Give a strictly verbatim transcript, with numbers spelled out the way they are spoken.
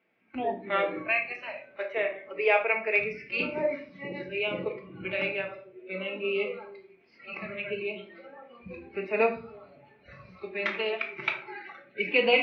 अच्छा है, अभी यहाँ पर हम करेंगे स्की। भैया हमको बिठाएंगे, यहाँ पर पहनाएंगे ये स्की करने के लिए। तो चलो इसको पहनते हैं। इसके दर